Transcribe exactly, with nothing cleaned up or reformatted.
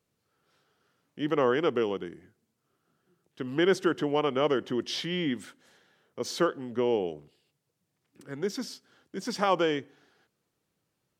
even our inability to minister to one another to achieve a certain goal. And this is this is how they